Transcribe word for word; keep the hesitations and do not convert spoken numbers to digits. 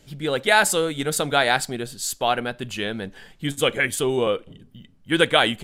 he'd be like, yeah, so, you know, some guy asked me to spot him at the gym, and he was like, hey, so uh, you're that guy, you